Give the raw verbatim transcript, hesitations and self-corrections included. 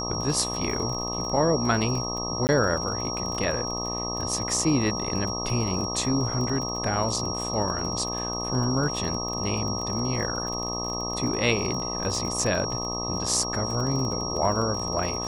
With this view, he borrowed money wherever he could get it, and succeeded in obtaining two hundred thousand florins from a merchant named Demir, to aid, as he said, in discovering the water of life.